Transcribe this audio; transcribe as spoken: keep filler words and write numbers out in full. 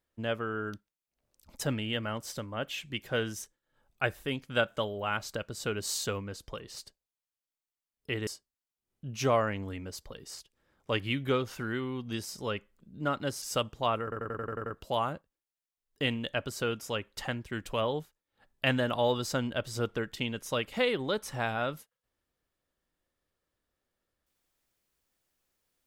never, to me, amounts to much, because I think that the last episode is so misplaced. It is jarringly misplaced. Like, you go through this, like, not necessarily subplot or, or plot in episodes like ten through twelve, and then all of a sudden episode thirteen, it's like, hey, let's have